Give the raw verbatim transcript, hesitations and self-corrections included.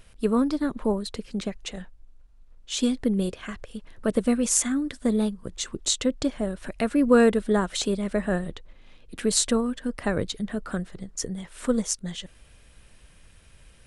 Yvonne did not pause to conjecture. She had been made happy by the very sound of the language which stood to her for every word of love she had ever heard. It restored her courage and her confidence in their fullest measure.